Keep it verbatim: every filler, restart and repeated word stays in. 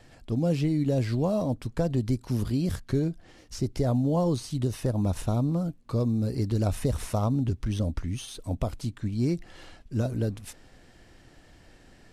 Donc moi j'ai eu la joie en tout cas de découvrir que c'était à moi aussi de faire ma femme comme et de la faire femme de plus en plus, en particulier la, la